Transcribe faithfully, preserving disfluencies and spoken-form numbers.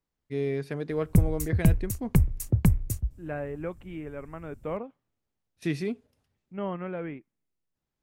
que se mete igual como con viaje en el tiempo. ¿La de Loki, el hermano de Thor? Sí, sí. No, no la vi.